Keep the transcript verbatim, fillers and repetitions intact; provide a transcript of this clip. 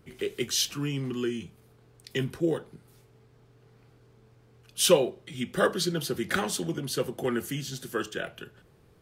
extremely important. So he purposed in himself, he counseled with himself according to Ephesians, the first chapter,